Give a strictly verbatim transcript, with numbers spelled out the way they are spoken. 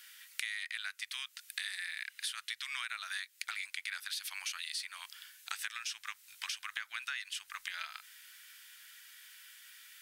que la actitud, eh, su actitud no era la de alguien que quiere hacerse famoso allí, sino hacerlo en su pro- por su propia cuenta y en su propia...